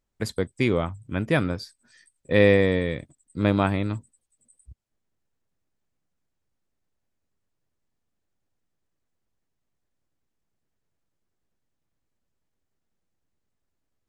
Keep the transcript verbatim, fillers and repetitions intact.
perspectiva, ¿me entiendes? Eh, Me imagino.